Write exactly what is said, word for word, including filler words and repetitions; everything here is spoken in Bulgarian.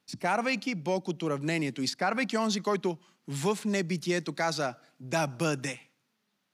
изкарвайки Бог от уравнението, изкарвайки онзи, който в небитието каза да бъде.